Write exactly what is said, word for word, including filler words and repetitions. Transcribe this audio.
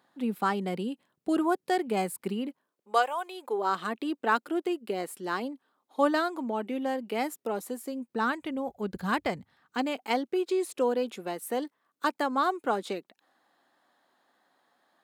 refinery, પૂર્વોત્તર gas grid, Barauni Guwahati પ્રાકૃતિક gas line, Hollong modular gas processing પ્લાન્ટનું ઉદ્ઘાટન અને એલપીજી સ્ટોરેજ વેસલ, આ તમામ પ્રોજેક્ટ